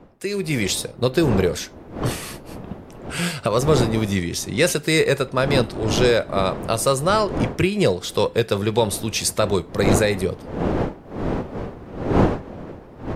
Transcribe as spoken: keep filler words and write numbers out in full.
Ты удивишься, но ты умрешь. А возможно, не удивишься. Если ты этот момент уже а, осознал и принял, что это в любом случае с тобой произойдет,